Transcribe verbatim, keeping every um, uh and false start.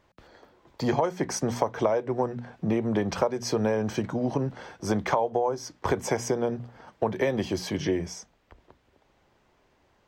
Die häufigsten Verkleidungen neben den traditionellen Figuren sind Cowboys, Prinzessinnen und ähnliche Sujets.